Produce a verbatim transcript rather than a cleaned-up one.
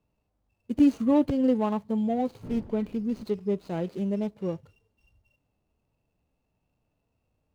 It is routinely one of the most frequently visited websites in the network.